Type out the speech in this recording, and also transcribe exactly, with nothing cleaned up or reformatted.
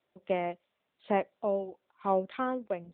嘅石澳後灘泳